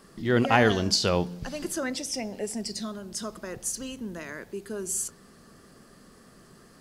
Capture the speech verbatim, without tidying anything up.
You're in yeah, Ireland, so... I think it's so interesting listening to Tonan talk about Sweden there, because